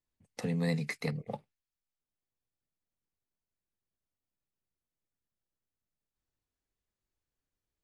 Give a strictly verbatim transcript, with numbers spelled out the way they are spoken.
鶏胸肉っていうのも。